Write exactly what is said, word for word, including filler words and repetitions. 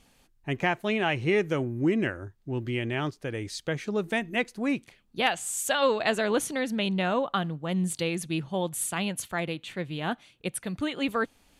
And Kathleen, I hear the winner will be announced at a special event next week. Yes. So as our listeners may know, on Wednesdays, we hold Science Friday Trivia. It's completely virtual.